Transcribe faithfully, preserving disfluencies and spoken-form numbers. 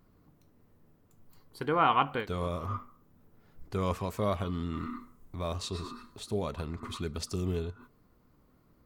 Så det var ret... Det var, det var fra før han var så stor, at han kunne slippe afsted med det.